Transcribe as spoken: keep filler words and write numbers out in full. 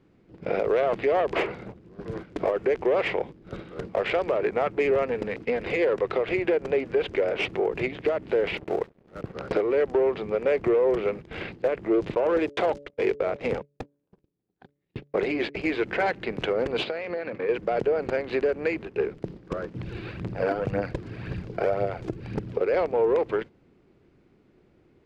uh, Ralph Yarborough or Dick Russell or somebody not be running in here, because he doesn't need this guy's support. He's got their support. Right. The liberals and the Negroes and that group have already talked to me about him. But he's he's attracting to him the same enemies by doing things he doesn't need to do. Right. And, uh, uh, but Elmo Roper